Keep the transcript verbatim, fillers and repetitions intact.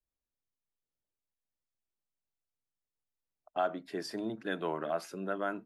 Abi kesinlikle doğru. Aslında ben